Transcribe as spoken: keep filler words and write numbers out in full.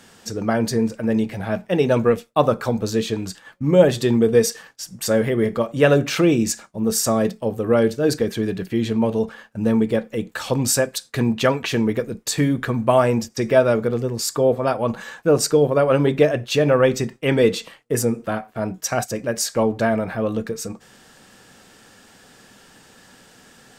to the mountains, and then you can have any number of other compositions merged in with this. So here we've got yellow trees on the side of the road. Those go through the diffusion model, and then we get a concept conjunction. We get the two combined together. We've got a little score for that one, little score for that one, and we get a generated image. Isn't that fantastic? Let's scroll down and have a look at some